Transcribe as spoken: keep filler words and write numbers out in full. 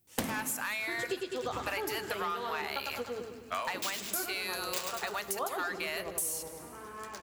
cast iron, but I did it the wrong way. Oh. I went to I went to Target.